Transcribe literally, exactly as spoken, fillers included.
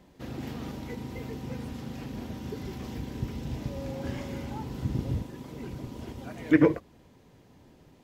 Libo.